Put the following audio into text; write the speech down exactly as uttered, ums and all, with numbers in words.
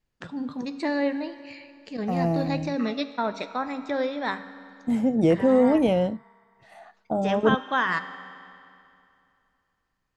Không, không biết chơi luôn ấy, kiểu như là tôi hay À, chơi mấy cái trò trẻ con hay chơi ấy bà. dễ thương quá À, nhỉ. Ờ, chém Bình hoa quả.